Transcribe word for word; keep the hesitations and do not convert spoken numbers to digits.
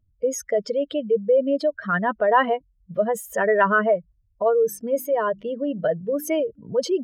इस कचरे के डिब्बे में जो खाना पड़ा है वह सड़ रहा है और उसमें से आती हुई बदबू से मुझे